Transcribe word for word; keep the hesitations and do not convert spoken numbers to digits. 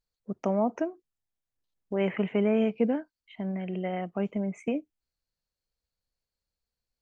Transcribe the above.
والطماطم وفلفلاية كده عشان الفيتامين سي.